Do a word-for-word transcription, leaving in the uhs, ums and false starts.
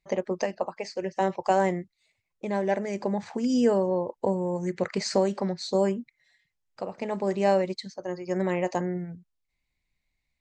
terapeuta que capaz que solo estaba enfocada en, en hablarme de cómo fui o, o de por qué soy como soy. Capaz que no podría haber hecho esa transición de manera tan,